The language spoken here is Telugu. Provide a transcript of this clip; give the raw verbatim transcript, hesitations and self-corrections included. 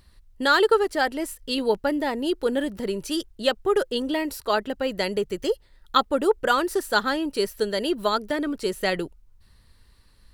నాలుగవ చార్లెస్ ఈ ఒప్పందాన్ని పునరుద్ధరించి ఎప్పుడు ఇంగ్లాండ్ స్కాట్లపై దండెత్తితే, అప్పుడు ఫ్రాన్స్ సహాయం చేస్తుందని వాగ్దానము చేశాడు.